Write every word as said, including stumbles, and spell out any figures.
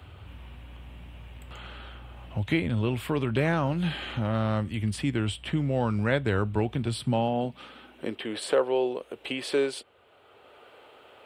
Okay, and a little further down, uh, you can see there's two more in red there, broken to small into several pieces.